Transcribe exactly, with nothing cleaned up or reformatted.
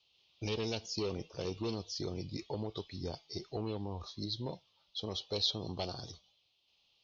Le relazioni tra le due nozioni di omotopia e omeomorfismo sono spesso non banali.